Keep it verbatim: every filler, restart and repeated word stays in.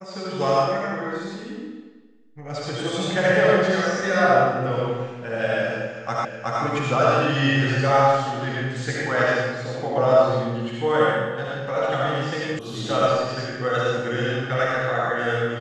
seus dados para coisas que as pessoas não querem realmente rastrear, né? Então, é, a, a quantidade de resgates, por exemplo, de sequestros que são cobrados em Bitcoin, é praticamente sempre os caras que sequestram grande, o cara que paga